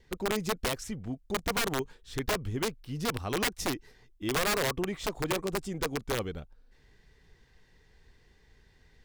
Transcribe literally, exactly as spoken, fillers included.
করেই যে taxi book করতে পারবো সেটা ভেবে কি যে ভালো লাগছে! এবার আর অটোরিক্শা খোঁজার কথা চিন্তা করতে হবে না।